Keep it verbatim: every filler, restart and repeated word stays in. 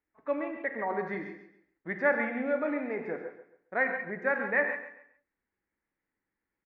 upcoming technologies which are renewable in nature, right, which are less